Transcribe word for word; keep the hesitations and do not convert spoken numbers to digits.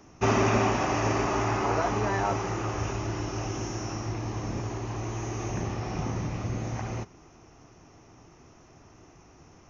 मजा नहीं आया आपको?